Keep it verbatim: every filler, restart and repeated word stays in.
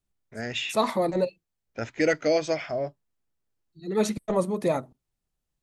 ماشي. صح ولا انا؟ تفكيرك اهو صح اهو. انا ماشي كده مظبوط يعني.